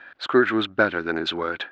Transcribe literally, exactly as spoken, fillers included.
Scrooge was better than his word.